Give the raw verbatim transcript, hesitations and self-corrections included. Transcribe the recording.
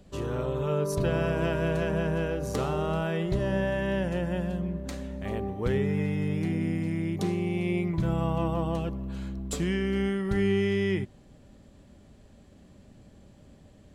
Just as I am, and waiting not to